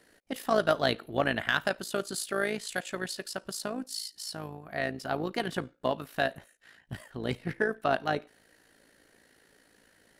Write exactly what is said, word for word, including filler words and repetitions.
It followed about like one and a half episodes of story stretched over six episodes. So, and I will get into Boba Fett later, but like,